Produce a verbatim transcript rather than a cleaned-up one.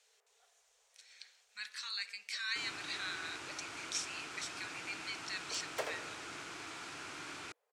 Mae'r coleg yn cau am yr haf wedi ddill llun, felly gawn ni ddim mynd am llyfrau.